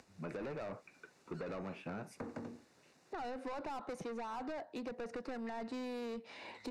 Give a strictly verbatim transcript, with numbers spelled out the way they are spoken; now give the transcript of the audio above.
Mas é legal. Se puder dar uma chance. Não, eu vou dar uma pesquisada e depois que eu terminar de, de